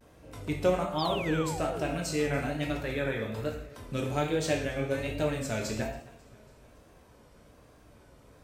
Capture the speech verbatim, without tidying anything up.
ഇത്തവണ ആ ഒരു ദുരവസ്ഥ തരണം ചെയ്യാനാണ് ഞങ്ങൾ തയ്യാറായി വന്നത്. നിർഭാഗ്യവശാൽ ഞങ്ങൾക്ക് ഇത്തവണയും സാധിച്ചില്ല.